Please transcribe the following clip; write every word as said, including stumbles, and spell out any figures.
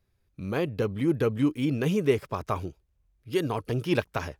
میں W W E نہیں دیکھ پاتا ہوں۔ یہ نوٹنکی لگتا ہے۔